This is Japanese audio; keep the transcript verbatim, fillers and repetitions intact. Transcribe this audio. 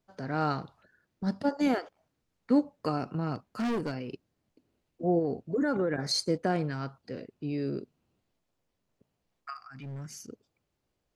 たら、またね、どっか、まあ、海外をブラブラしてたいなっていうあります。